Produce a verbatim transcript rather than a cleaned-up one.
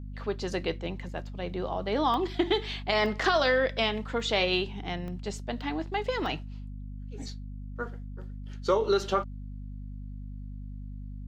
which is a good thing because that's what I do all day long, and color and crochet and just spend time with my family. Nice. Perfect. Perfect. So let's talk